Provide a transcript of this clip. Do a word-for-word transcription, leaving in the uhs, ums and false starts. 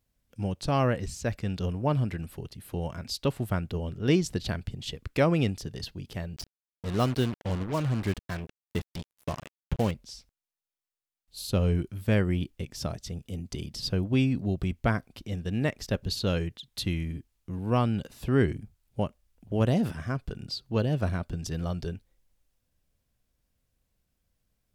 Mortara is second on one hundred forty-four, and Stoffel Vandoorne leads the championship going into this weekend in London on one hundred fifty-five points. So very exciting indeed. So we will be back in the next episode to run through what whatever happens, whatever happens in London.